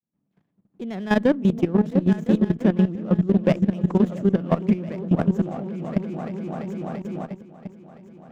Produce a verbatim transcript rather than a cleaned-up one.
In another video, he is seen returning with a blue bag and goes through the laundry bag once more.